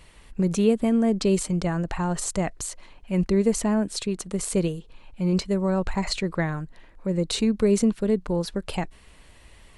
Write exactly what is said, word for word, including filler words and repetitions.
Medea then led Jason down the palace steps, and through the silent streets of the city, and into the royal pasture ground, where the two brazen-footed bulls were kept.